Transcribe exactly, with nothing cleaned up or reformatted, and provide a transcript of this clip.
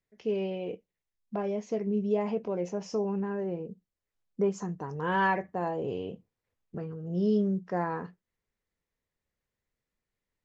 que vaya a hacer mi viaje por esa zona de, de Santa Marta, de, bueno, Minca.